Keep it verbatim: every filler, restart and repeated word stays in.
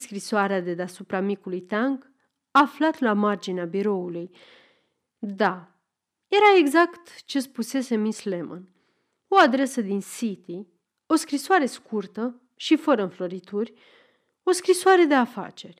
scrisoarea de deasupra micului teanc, aflat la marginea biroului. Da, era exact ce spusese Miss Lemon. O adresă din City, o scrisoare scurtă și fără înflorituri, o scrisoare de afaceri.